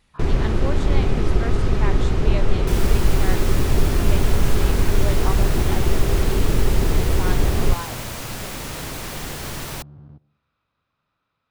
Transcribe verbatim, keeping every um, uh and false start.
Unfortunate, whose first attack should be of the extreme character to make him see who would almost inevitably be found alive.